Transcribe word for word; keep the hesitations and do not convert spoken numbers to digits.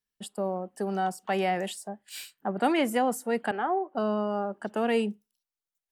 что ты у нас появишься. А потом я сделала свой канал, э, который